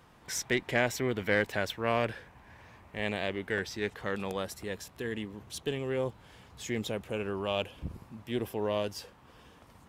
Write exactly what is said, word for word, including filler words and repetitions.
spate caster with a Veritas rod, and an Abu Garcia Cardinal S T X thirty spinning reel, Streamside Predator rod. Beautiful rods.